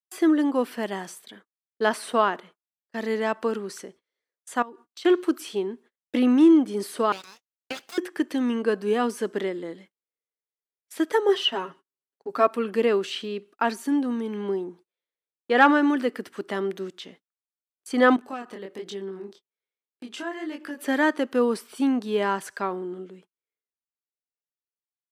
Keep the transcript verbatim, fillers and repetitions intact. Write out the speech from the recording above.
Sem lângă o fereastră, la soare, care reapăruse, sau, cel puțin, primind din soare atât cât îmi îngăduiau zăbrelele. Stăteam așa, cu capul greu și arzându-mi în mâini. Era mai mult decât puteam duce. Țineam coatele pe genunchi, picioarele cățărate pe o stinghie a scaunului.